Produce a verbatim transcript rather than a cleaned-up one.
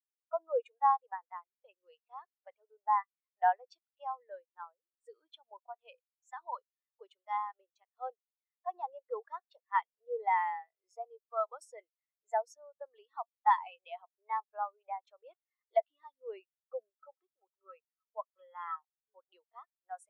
Con người chúng ta thì bàn tán về người khác và theo Dunbar, đó là chiếc keo lời nói giữ cho mối quan hệ xã hội của chúng ta bền chặt hơn. Các nhà nghiên cứu khác chẳng hạn như là Jennifer Bosson, giáo sư tâm lý học tại Đại học Nam Florida cho biết là khi hai người cùng không thích một người hoặc là một điều khác, nó sẽ